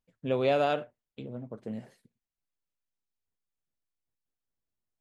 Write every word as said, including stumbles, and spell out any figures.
le voy a dar una oportunidad.